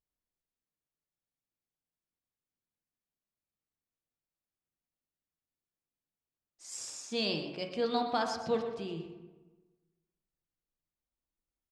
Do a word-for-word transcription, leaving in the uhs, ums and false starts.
Sim, que aquilo não passe por ti.